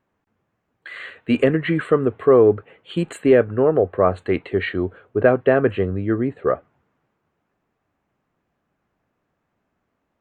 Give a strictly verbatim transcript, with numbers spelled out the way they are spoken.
The energy from the probe heats the abnormal prostate tissue without damaging the urethra.